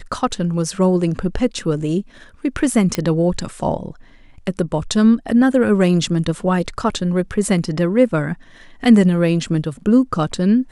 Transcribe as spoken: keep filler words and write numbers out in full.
cotton was rolling perpetually, represented a waterfall. At the bottom, another arrangement of white cotton represented a river, and an arrangement of blue cotton,